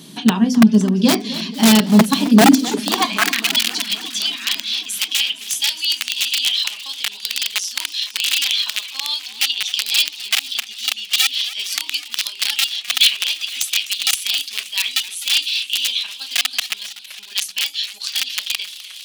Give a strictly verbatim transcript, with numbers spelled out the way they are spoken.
العرايس والمتزوجات آه بنصحك ان انت تشوفيها، لان هنقول لك فيديوهات كتير عن الذكاء الانثوي في ايه هي الحركات المغريه للزوج، وايه هي الحركات والكلام اللي ممكن تجيبي بيه زوجك وتغيري من حياتك، تستقبليه ازاي، تودعيه ازاي، ايه هي الحركات اللي ممكن في مناسبات مختلفه كده